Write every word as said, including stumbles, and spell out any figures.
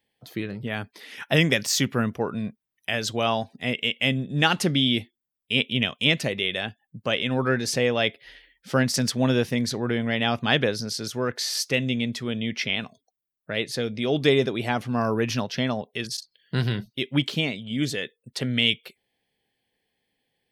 feeling. Yeah, I think that's super important as well. And, and not to be, you know, anti-data, but in order to say, like, for instance, one of the things that we're doing right now with my business is we're extending into a new channel, right? So the old data that we have from our original channel is, mm-hmm. it, we can't use it to make